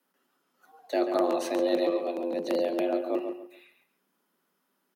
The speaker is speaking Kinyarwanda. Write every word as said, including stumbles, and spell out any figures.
cyangwa musenyeri mbonigaba yemera ko